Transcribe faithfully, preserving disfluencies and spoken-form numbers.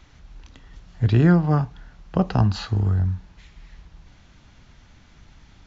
ревва потанцуем